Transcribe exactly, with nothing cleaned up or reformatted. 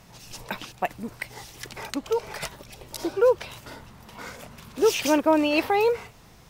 Oh, what? Luke. Luke, Luke. Luke, Luke. Luke, you want to go in the A-frame?